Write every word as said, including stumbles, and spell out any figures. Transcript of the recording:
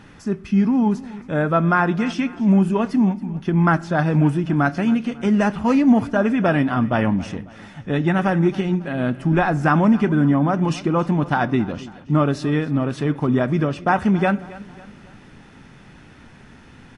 پیروز و مرگش یک موضوعاتی که مطرحه موضوعی که مطرحه اینه که علتهای مختلفی برای این امر بیان میشه. یه نفر میگه که این طوله از زمانی که به دنیا اومد مشکلات متعددی داشت، نارسایی نارسایی کلیوی داشت. برخی میگن